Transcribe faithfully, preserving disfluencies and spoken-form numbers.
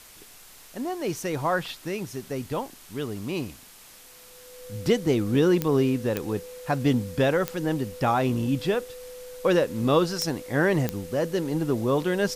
And then they say harsh things that they don't really mean. Did they really believe that it would have been better for them to die in Egypt? Or that Moses and Aaron had led them into the wilderness